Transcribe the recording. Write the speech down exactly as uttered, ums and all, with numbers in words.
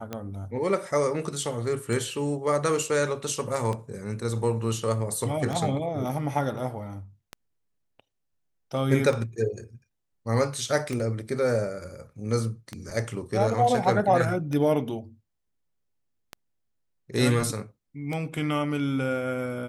حاجة ولا؟ بقول لك حاول ممكن تشرب عصير فريش وبعدها بشويه لو تشرب قهوه، يعني انت لازم برضه تشرب قهوه على الصبح لا كده عشان. القهوة، لا أهم حاجة القهوة يعني. انت طيب. بت... ما عملتش اكل قبل كده؟ بمناسبه الاكل لا وكده، أنا ما عملتش بعمل اكل قبل حاجات على كده؟ قدي برضو. ايه يعني مثلا؟ ممكن أعمل